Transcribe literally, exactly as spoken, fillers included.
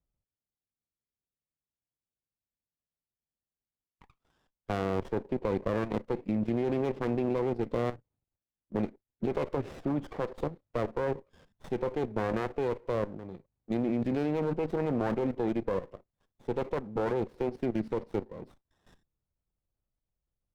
সত্যি তাই, কারণ একটা ইঞ্জিনিয়ারিং এর ফান্ডিং লাগে যেটা মানে যেটা একটা হিউজ খরচা, তারপর সেটাকে বানাতে একটা মানে ইঞ্জিনিয়ারিং এর মধ্যে হচ্ছে মানে মডেল তৈরি করাটা, সেটা একটা বড় এক্সপেন্সিভ রিসার্চের কাজ।